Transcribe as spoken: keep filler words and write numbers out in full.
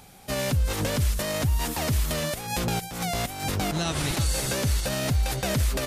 Lovely.